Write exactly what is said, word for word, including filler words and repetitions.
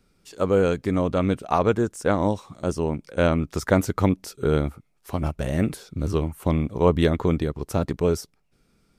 Aber genau damit arbeitet es ja auch. Also ähm, das Ganze kommt äh, von einer Band, also von Rohr Bianco und die Abruzzati Boys.